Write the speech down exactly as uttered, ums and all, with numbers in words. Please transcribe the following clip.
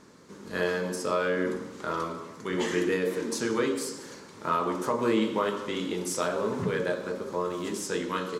And so um, we will be there for two weeks. Uh, we probably won't be in Salem where that leper colony is, so you won't get